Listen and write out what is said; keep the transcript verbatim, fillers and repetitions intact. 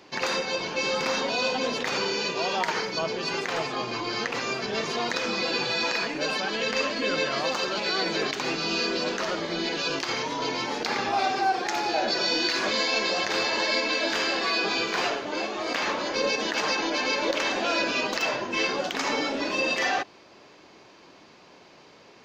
Valla kardeşim sağ olsun. Ben sana iyi bilmiyorum ya. Haftada bir gün geçiyorum. Haftada bir gün geçiyorum.